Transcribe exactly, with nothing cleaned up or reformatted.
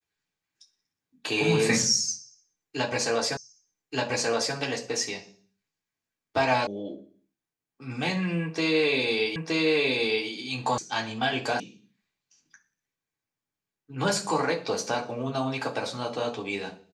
¿Cómo que así? es la preservación la preservación de la especie. Para tu mente mente incons animal casi, no es correcto estar con una única persona toda tu vida.